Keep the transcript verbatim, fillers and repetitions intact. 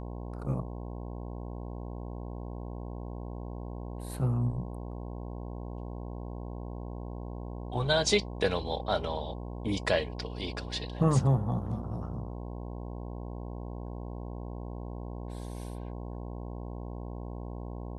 さん。同じってのも、あの、言い換えるといいかもしれないです。はんはんはんはんはん